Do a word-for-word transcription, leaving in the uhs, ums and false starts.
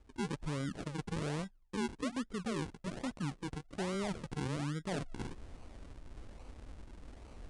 The appearance of the career instantly produced a second sort of curiosity among the guests.